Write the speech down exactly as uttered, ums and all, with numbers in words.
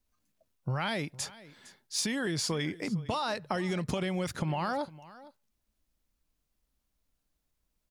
Right. right. Seriously. Seriously. But are you going to put him with Kamara?